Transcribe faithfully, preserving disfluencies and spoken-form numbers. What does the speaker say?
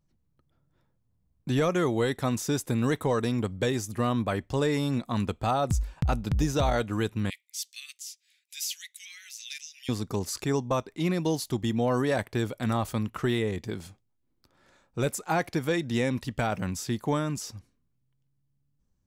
The other way consists in recording the bass drum by playing on the pads at the desired rhythmic spots. This requires little musical skill but enables to be more reactive and often creative. Let's activate the empty pattern sequence.